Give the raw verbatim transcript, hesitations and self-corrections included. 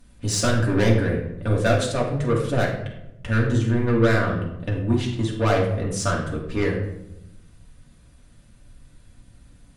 His son grew angry, and without stopping to reflect, turned his ring around and wished his wife and son to appear.